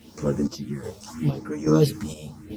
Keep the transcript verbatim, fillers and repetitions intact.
plug into your micro U S B.